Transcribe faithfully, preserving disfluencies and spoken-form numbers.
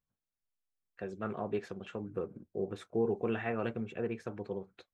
كسبان اه بيكسب ماتشات ب- وبسكور وكل حاجة، ولكن مش قادر يكسب بطولات.